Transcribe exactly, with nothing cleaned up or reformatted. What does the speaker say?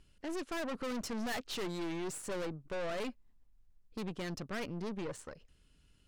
As if I were going to lecture you, you silly boy." He began to brighten dubiously.